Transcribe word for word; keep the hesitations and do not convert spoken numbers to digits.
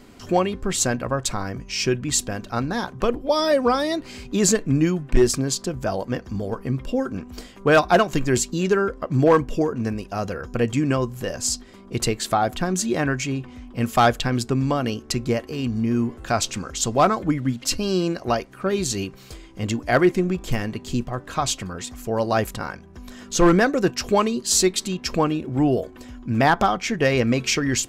twenty percent of our time should be spent on that. But why, Ryan? Isn't new business development more important? Well, I don't think there's either more important than the other, but I do know this. It takes five times the energy and five times the money to get a new customer. So why don't we retain like crazy and do everything we can to keep our customers for a lifetime? So remember the twenty sixty twenty rule. Map out your day and make sure you're